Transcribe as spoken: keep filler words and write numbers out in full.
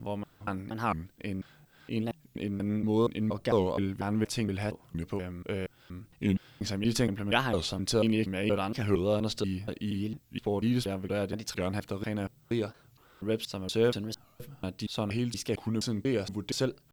hvor man, man har en en en anden måde en opgave og gerne vil ting vil have på øh, en som I ting implementerer har jo som til egentlig ikke med at andre kan høre andre steder i i i sport i det jeg vil gøre det de tre gerne have der rene reps som er service at de sådan hele de skal kunne sådan vurdere selv